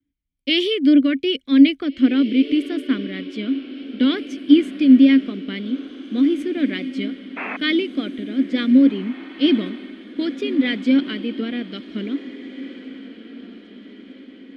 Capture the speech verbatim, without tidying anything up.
ଏହି ଦୁର୍ଗଟି ଅନେକ ଥର ବ୍ରିଟିଶ ସାମ୍ରାଜ୍ୟ, Dutch East India company, Mysore ରାଜ୍ୟ, କାଲିକଟର ଜାମୋରିନ୍ ଏବଂ କୋଚିନ୍ ରାଜ୍ୟ ଆଦି ଦ୍ୱାରା ଦଖଲ